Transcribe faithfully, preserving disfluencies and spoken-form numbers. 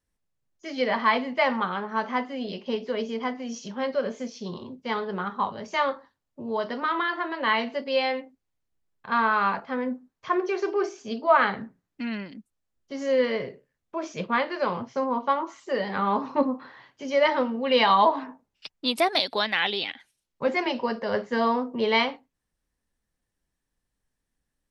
自己的孩子在忙，然后他自己也可以做一些他自己喜欢做的事情，这样子蛮好的。像我的妈妈他们来这边啊，他们他们就是不习惯，嗯，就是不喜欢这种生活方式，然后就觉得很无聊。你在美国哪里啊？我在美国德州，你嘞？